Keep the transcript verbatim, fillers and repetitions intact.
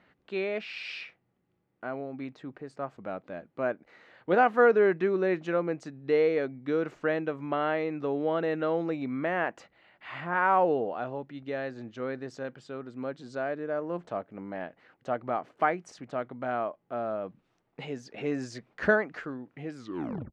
cash, I won't be too pissed off about that. But without further ado, ladies and gentlemen, today a good friend of mine, the one and only Matt Howell. I hope you guys enjoy this episode as much as I did. I love talking to Matt. We talk about fights. We talk about uh, his his current career, his